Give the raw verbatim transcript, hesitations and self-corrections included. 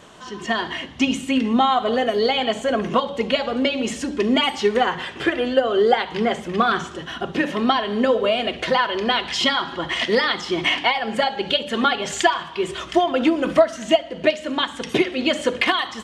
Time. D C, Marvel, and Atlantis, and them both together made me supernatural. Pretty little Loch Ness monster, a pit from out of nowhere in a cloud of knock chomper, launching atoms out the gates of my esophagus, forming universes at the base of my superior subconscious.